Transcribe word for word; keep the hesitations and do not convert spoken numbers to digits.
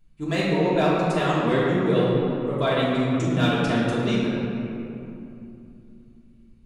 You may go about the town where you will, providing you do not attempt to leave it.